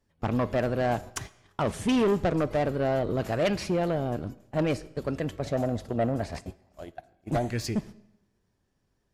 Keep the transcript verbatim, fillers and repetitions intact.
per no perdre el fil, per no perdre la cadència. A més, que quan tens passió amb un instrument ho necessites. I tant que sí.